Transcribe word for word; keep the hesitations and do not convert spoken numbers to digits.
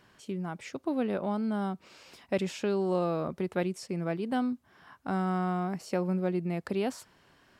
сильно общупывали, он решил притвориться инвалидом, сел в инвалидное кресло.